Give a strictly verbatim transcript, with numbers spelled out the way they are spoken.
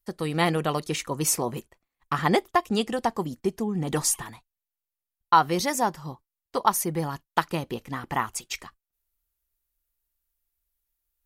se to jméno dalo těžko vyslovit a hned tak někdo takový titul nedostane. A vyřezat ho, to asi byla také pěkná prácička.